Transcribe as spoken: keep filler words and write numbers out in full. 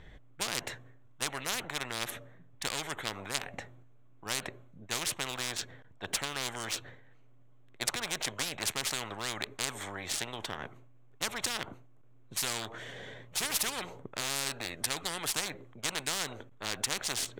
But they were not good enough to overcome that, right? Those penalties, the turnovers, it's going to get you beat, especially on the road, every single time. Every time. So, cheers to them. Uh, to Oklahoma State, getting it done. Uh, Texas,